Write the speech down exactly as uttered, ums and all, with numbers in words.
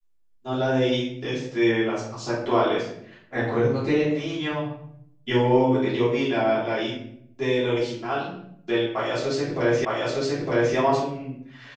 no la de, in- este, las más actuales. Recuerdo que de niño yo, yo vi la, la I T del original, del payaso ese que parecía, payaso ese que parecía más un,